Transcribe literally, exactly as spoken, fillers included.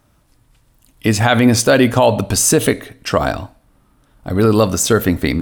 is having a study called the Pacific Trial. I really love the surfing theme.